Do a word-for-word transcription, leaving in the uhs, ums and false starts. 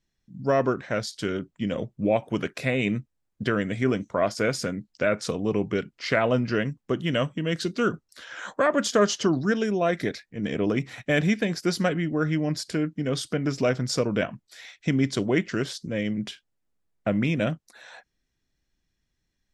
Robert has to, you know, walk with a cane during the healing process, and that's a little bit challenging, but, you know, he makes it through. Robert starts to really like it in Italy, and he thinks this might be where he wants to, you know, spend his life and settle down. He meets a waitress named Amina,